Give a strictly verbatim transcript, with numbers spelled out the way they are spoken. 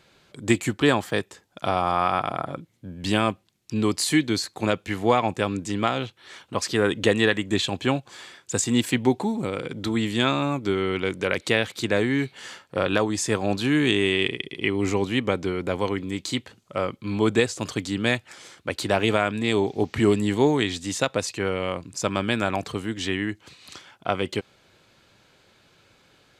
décuplé en fait, à bien au-dessus de ce qu'on a pu voir en termes d'image lorsqu'il a gagné la Ligue des Champions. Ça signifie beaucoup euh, d'où il vient, de, de, de la carrière qu'il a eue, euh, là où il s'est rendu, et, et aujourd'hui bah, de, d'avoir une équipe euh, modeste, entre guillemets, bah, qu'il arrive à amener au, au plus haut niveau. Et je dis ça parce que ça m'amène à l'entrevue que j'ai eue avec